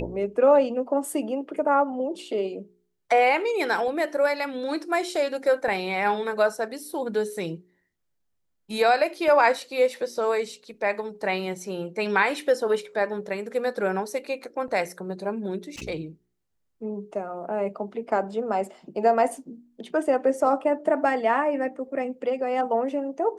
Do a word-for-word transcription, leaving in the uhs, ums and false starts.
o metrô e não conseguindo porque tava muito cheio. É, menina, o metrô ele é muito mais cheio do que o trem. É um negócio absurdo, assim. E olha que eu acho que as pessoas que pegam trem, assim, tem mais pessoas que pegam trem do que metrô. Eu não sei o que que acontece, que o metrô é muito cheio. Então, é complicado demais. Ainda mais, tipo assim, a pessoa quer trabalhar e vai procurar emprego, aí é longe, não tem